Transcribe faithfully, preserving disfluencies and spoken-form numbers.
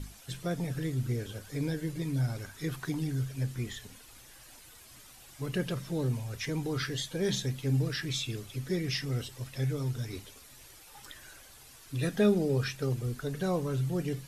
в бесплатных ликбезах, и на вебинарах, и в книгах написано. Вот эта формула. Чем больше стресса, тем больше сил. Теперь еще раз повторю алгоритм. Для того, чтобы, когда у вас будет